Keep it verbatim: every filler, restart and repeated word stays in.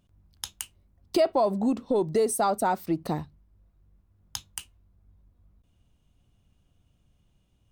Cape of Good Hope dey South Africa.